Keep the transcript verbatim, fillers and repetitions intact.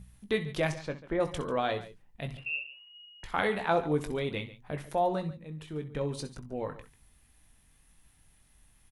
The guest had failed to arrive, and he, tired out with waiting, had fallen into a doze at the board.